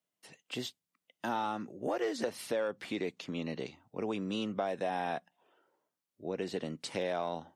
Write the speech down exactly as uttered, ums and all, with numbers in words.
just um, what is a therapeutic community? What do we mean by that? What does it entail?